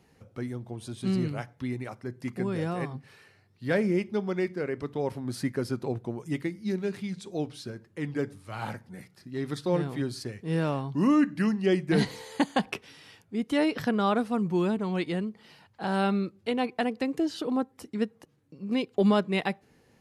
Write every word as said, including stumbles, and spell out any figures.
byeenkomste soos die mm. rugby en die atletiek en, ja. en jy het nou maar net 'n repertoire van musiek as dit opkom. Jy kan enigiets opsit en dit werk net. Jy verstaan wat ja. vir jou sê. Ja. Hoe doen jy dit? Weet jy, genade van bo, nommer een. Um, en ek en ek dink dit is omdat, jy weet, nie omdat nie, ek